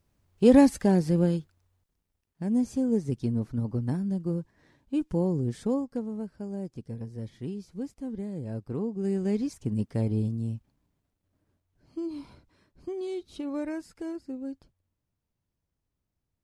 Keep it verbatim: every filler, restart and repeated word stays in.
И рассказывай». Она села, закинув ногу на ногу, и полы шелкового халатика разошлись, выставляя округлые Ларискины колени. «Нечего рассказывать».